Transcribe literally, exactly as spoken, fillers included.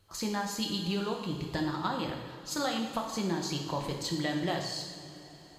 Vaksinasi ideologi di tanah air selain vaksinasi COVID sembilan belas.